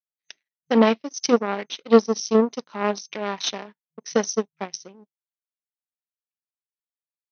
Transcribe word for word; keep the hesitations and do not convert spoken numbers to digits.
The knife is too large, it is assumed to cause Durasha, excessive pressing.